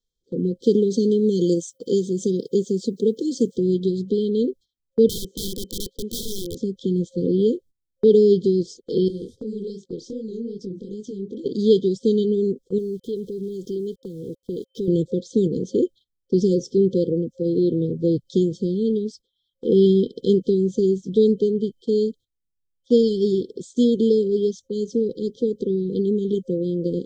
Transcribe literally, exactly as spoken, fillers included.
Como que los animales, ese es, el, ese es su propósito, ellos vienen por para acompañarnos aquí en esta vida, pero ellos, eh, como las personas, no son para siempre y ellos tienen un, un tiempo más limitado que, que una persona, ¿sí? Tú sabes que un perro no puede vivir más de quince años, eh, entonces yo entendí que, que ahí sí le doy espacio a que otro animalito venga